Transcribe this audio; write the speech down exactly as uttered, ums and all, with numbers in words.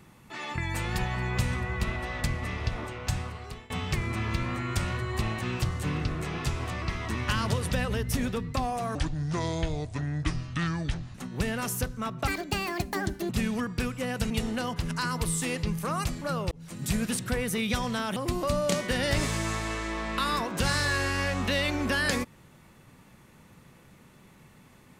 I was belly to the bar with nothing to do. When I set my bottle down to her boot, yeah, then you know I was sitting front row. Do this crazy all night, oh, dang, oh, dang, ding, dang.